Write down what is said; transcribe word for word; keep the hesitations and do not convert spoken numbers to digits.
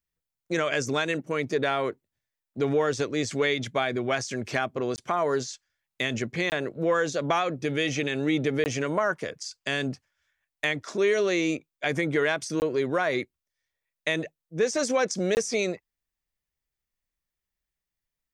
you know, as Lenin pointed out, the wars at least waged by the Western capitalist powers and Japan, wars about division and redivision of markets. And, and clearly, I think you're absolutely right. And this is what's missing